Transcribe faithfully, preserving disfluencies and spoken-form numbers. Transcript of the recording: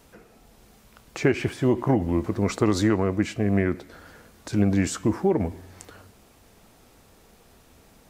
чаще всего круглую, потому что разъемы обычно имеют цилиндрическую форму.